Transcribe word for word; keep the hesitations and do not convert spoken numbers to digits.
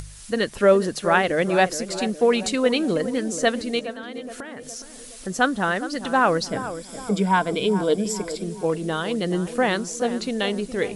Then it throws its rider, and you have sixteen forty-two in England and seventeen eighty-nine in France. And sometimes it devours him, and you have in England sixteen forty-nine and in France seventeen ninety-three.